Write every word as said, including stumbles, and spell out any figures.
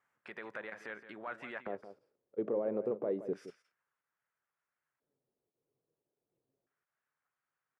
¿Qué te gustaría hacer igual si viajas? Y probar en otros países.